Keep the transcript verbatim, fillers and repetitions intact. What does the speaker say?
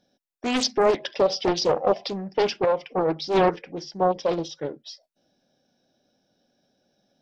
These bright clusters are often photographed or observed with small telescopes.